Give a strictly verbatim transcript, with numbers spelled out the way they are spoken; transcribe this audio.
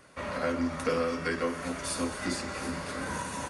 and uh, they don't have self-discipline.